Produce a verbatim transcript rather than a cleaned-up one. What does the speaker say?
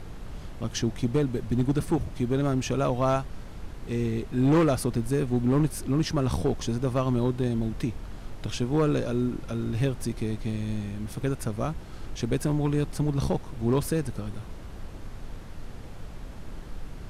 רק שהוא קיבל, בניגוד הפוך, הוא קיבל מהממשלה הוראה אה, לא לעשות את זה, והוא לא, נצ, לא נשמע לחוק, שזה דבר מאוד אה, מהותי. תחשבו על, על, על הרצי כ, כמפקד הצבא, שבעצם אמור להיות צמוד לחוק, והוא לא עושה את זה כרגע.